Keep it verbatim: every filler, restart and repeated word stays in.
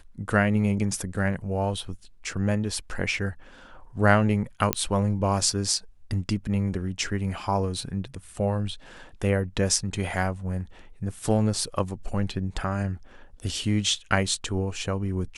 grinding against the granite walls with tremendous pressure, rounding out swelling bosses, and deepening the retreating hollows into the forms they are destined to have when, in the fullness of appointed time, the huge ice tool shall be withdrawn.